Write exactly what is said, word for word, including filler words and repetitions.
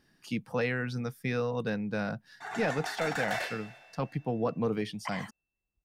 key players in the field. And uh, yeah, let's start there. Sort of tell people what motivation science is.